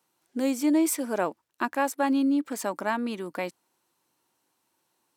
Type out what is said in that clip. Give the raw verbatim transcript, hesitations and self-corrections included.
नैजिनै सोहोराव आकाशबाणीनि फोसावग्रा मिरु गायसनजादों।